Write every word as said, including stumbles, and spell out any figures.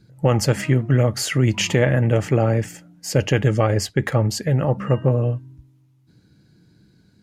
Once a few blocks reach their end of life, such a device becomes inoperable.